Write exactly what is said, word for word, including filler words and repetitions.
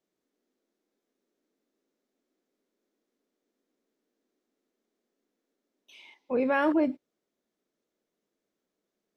我一般会